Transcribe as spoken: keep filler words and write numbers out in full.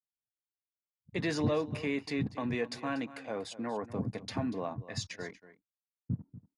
It is located on the Atlantic coast north of Katumbala Estuary.